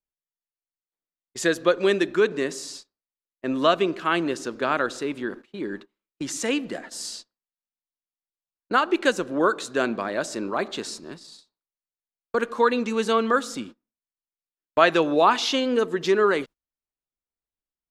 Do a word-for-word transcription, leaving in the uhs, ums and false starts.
He says, but when the goodness and loving kindness of God our Savior appeared, he saved us. Not because of works done by us in righteousness, but according to his own mercy, by the washing of regeneration